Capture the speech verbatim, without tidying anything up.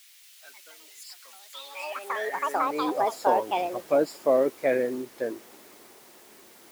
Album is composed. Song of four, composed for Carrington.